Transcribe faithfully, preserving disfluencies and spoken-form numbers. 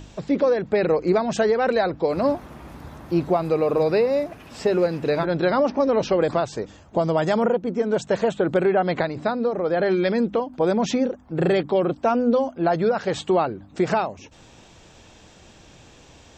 hocico del perro y vamos a llevarle al cono y cuando lo rodee se lo entregamos. Lo entregamos cuando lo sobrepase. Cuando vayamos repitiendo este gesto, el perro irá mecanizando, rodear el elemento, podemos ir recortando la ayuda gestual. Fijaos.